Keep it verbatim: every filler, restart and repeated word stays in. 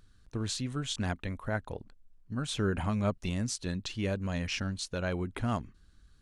The receiver snapped and crackled. Mercer had hung up the instant he had my assurance that I would come.